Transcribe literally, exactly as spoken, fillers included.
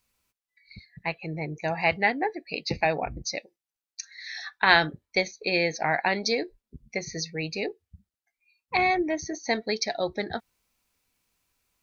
I can then go ahead and add another page if I wanted to. Um, this is our undo, this is redo, and this is simply to open a